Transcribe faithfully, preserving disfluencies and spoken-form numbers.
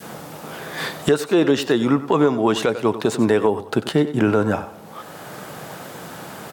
예수께서 이르시되 율법에 무엇이라 기록되었으면 내가 어떻게 읽느냐.